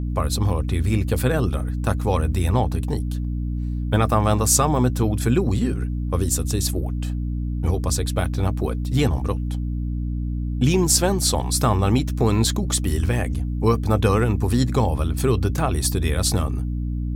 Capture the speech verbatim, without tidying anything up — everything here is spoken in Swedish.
kroppar som hör till vilka föräldrar tack vare D N A-teknik. Men att använda samma metod för lodjur har visat sig svårt. Nu hoppas experterna på ett genombrott. Linn Svensson stannar mitt på en skogsbilväg och öppnar dörren på vid gavel för att detaljstudera snön.